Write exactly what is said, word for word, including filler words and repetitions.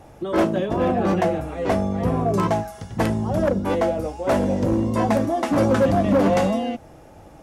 No, te digo que es aire, aire, aire. A ver. Ella lo puede.